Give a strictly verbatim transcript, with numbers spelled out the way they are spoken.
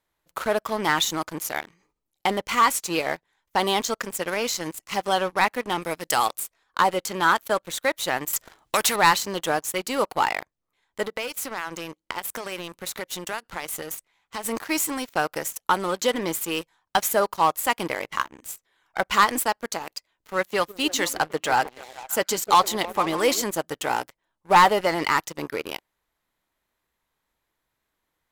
critical national concern. In the past year, financial considerations have led a record number of adults either to not fill prescriptions or to ration the drugs they do acquire. The debate surrounding escalating prescription drug prices has increasingly focused on the legitimacy of so-called secondary patents, or patents that protect peripheral features of the drug, such as alternate formulations of the drug, rather than an active ingredient.